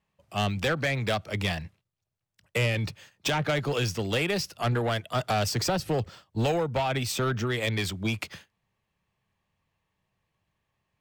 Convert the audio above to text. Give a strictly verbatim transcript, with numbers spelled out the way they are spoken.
Um, they're banged up again. And Jack Eichel is the latest, underwent a uh, successful lower body surgery and is week